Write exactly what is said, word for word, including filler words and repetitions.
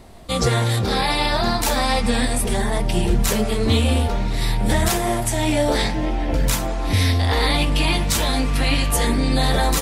Keep bringing me back to you. I get drunk, pretend that I'm